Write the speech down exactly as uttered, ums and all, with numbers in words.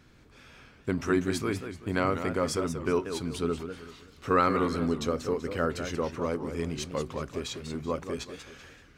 than previously. You know, I think I sort of built some sort of parameters in which I thought the character should operate within. He spoke like this, he moved like this.